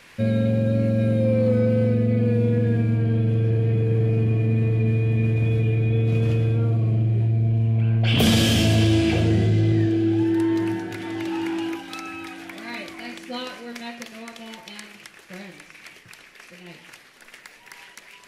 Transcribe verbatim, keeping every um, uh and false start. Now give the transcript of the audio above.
We're Mecca Normal and Friends. Good night.